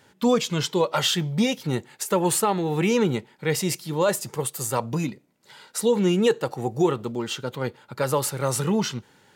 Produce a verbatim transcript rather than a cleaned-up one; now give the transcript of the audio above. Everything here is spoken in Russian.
Точно, что о Шебекине с того самого времени российские власти просто забыли. Словно и нет такого города больше, который оказался разрушен,